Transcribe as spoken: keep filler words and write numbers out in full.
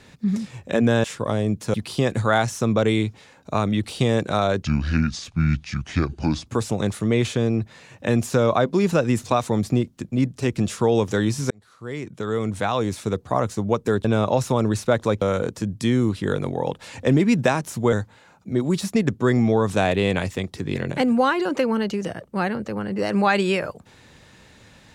Mm-hmm. And then trying to, you can't harass somebody, um, you can't uh, do hate speech, you can't post personal information. And so I believe that these platforms need, need to take control of their uses and create their own values for the products of what they're, and uh, also on respect like uh, to do here in the world. And maybe that's where, I mean, we just need to bring more of that in, I think, to the internet. And why don't they want to do that? Why don't they want to do that? And why do you?